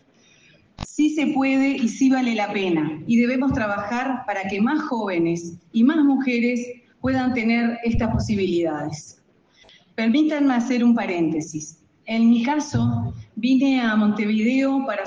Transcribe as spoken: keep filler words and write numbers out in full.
Sí se puede y sí vale la pena, y debemos trabajar para que más jóvenes y más mujeres puedan tener estas posibilidades. Permítanme hacer un paréntesis. En mi caso, vine a Montevideo para